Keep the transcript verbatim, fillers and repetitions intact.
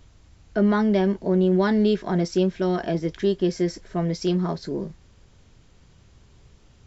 Among them, only one lived on the same floor as the three cases from the same household.